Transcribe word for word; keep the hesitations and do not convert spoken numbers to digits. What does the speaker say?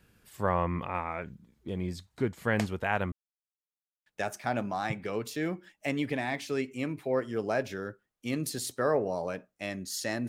from, uh, and he's good friends with Adam. That's kind of my go-to. And you can actually import your ledger into Sparrow Wallet and send